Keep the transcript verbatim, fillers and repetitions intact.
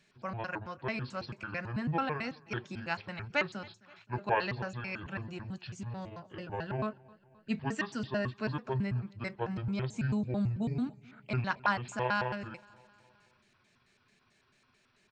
forma remota y usuarios que ganan en dólares y aquí gastan en pesos, lo cual les hace rendir muchísimo el valor. Y pues eso, o sea, después de pandem de pandemia sí hubo un boom en la alza de